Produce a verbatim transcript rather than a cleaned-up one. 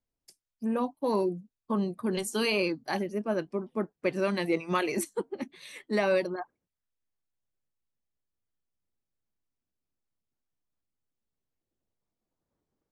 loco con, con esto de hacerse pasar por, por personas y animales, la verdad.